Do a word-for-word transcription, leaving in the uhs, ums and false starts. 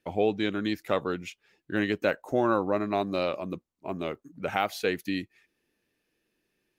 hold the underneath coverage. You're going to get that corner running on the on the on the the half safety.